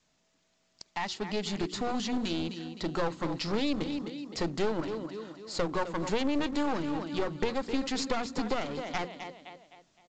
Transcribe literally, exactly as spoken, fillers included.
Ashford gives you the tools you need to go from dreaming to doing. So go from dreaming to doing. Your bigger future starts today at